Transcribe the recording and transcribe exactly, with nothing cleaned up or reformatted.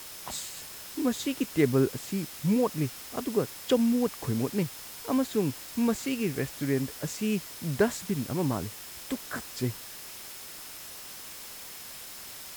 ꯑꯁ, ꯃꯁꯤꯒꯤ ꯇꯦꯕꯜ ꯑꯁꯤ ꯃꯣꯠꯂꯤ ꯑꯗꯨꯒ ꯆꯃꯣꯠ ꯈꯣꯏꯃꯣꯠꯅꯩ ꯑꯃꯁꯨꯡ ꯃꯁꯤꯒꯤ ꯔꯦꯁꯇꯨꯔꯦꯟꯠ ꯑꯁꯤ ꯗꯁꯠꯕꯤꯟ ꯑꯃ ꯃꯥꯜꯂꯤ꯫ ꯇꯨꯀꯠꯆꯩ!